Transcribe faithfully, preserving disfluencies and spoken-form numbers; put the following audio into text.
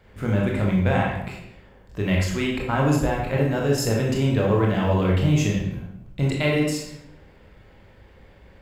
from ever coming back. The next week, I was back at another seventeen dollars an hour location. And edit...